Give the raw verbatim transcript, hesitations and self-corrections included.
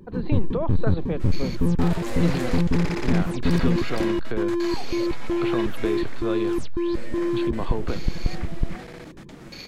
Laten zien, toch? zesenveertig punten. Ja, iets te veel persoonlijk, uh, persoonlijk bezig, terwijl je misschien mag hopen.